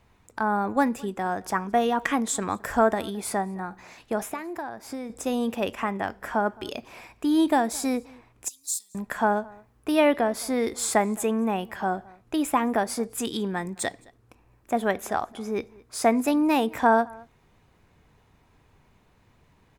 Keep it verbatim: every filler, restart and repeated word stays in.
呃问题的长辈要看什么科的医生呢？有三个是建议可以看的科别。第一个是精神科，第二个是神经内科，第三个是记忆门诊。再说一次哦，就是神经内科、